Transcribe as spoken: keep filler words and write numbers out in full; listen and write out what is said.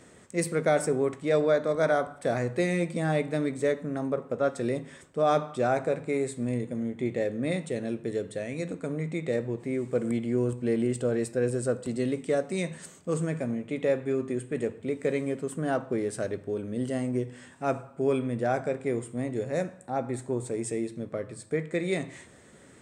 इस प्रकार से वोट किया हुआ है। तो अगर आप चाहते हैं कि हाँ एकदम एग्जैक्ट नंबर पता चले तो आप जा करके इसमें कम्युनिटी टैब में चैनल पे जब जाएंगे तो कम्युनिटी टैब होती है, ऊपर वीडियोस, प्लेलिस्ट और इस तरह से सब चीज़ें लिख के आती हैं। तो उसमें कम्युनिटी टैब भी होती है, उस पर जब क्लिक करेंगे तो उसमें आपको ये सारे पोल मिल जाएंगे। आप पोल में जा करके उसमें जो है आप इसको सही सही इसमें पार्टिसिपेट करिए।